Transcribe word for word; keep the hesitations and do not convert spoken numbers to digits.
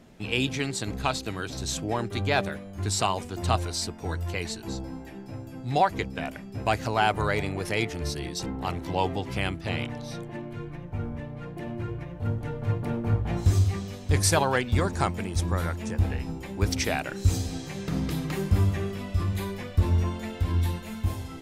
agents and customers to swarm together to solve the toughest support cases. Market better by collaborating with agencies on global campaigns. Accelerate your company's productivity with Chatter.